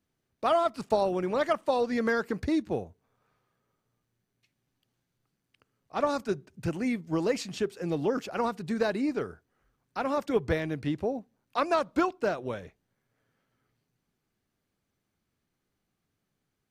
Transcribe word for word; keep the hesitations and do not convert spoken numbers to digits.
But I don't have to follow anyone. I got to follow the American people. I don't have to, to leave relationships in the lurch. I don't have to do that either. I don't have to abandon people. I'm not built that way.